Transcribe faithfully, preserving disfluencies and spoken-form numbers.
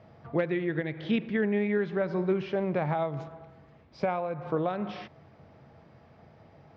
Whether you're going to keep your New Year's resolution to have salad for lunch,